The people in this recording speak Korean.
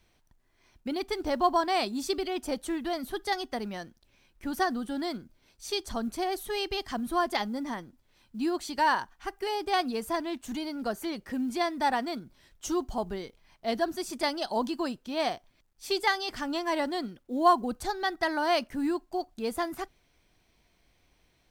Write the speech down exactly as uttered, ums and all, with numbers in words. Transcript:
맨해튼 대법원에 이십일일 제출된 소장에 따르면 교사 노조는 시 전체의 수입이 감소하지 않는 한 뉴욕시가 학교에 대한 예산을 줄이는 것을 금지한다라는 주 법을 애덤스 시장이 어기고 있기에 시장이 강행하려는 오억 오천만 달러의 교육국 예산 삭